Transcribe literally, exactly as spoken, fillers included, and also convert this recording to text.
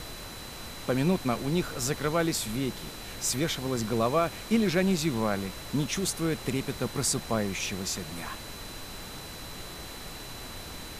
Поминутно у них закрывались веки, свешивалась голова, или же они зевали, не чувствуя трепета просыпающегося дня.